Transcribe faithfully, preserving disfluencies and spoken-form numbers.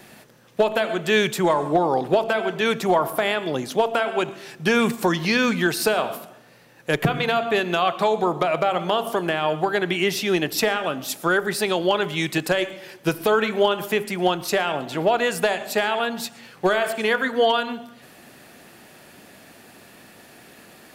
what that would do to our world, what that would do to our families, what that would do for you yourself. Uh, coming up in October, about a month from now, we're going to be issuing a challenge for every single one of you to take the thirty-one fifty-one challenge. And what is that challenge? We're asking everyone